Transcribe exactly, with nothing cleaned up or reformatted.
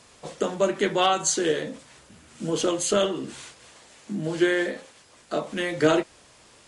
सितंबर के बाद से मुसलसल मुझे अपने घर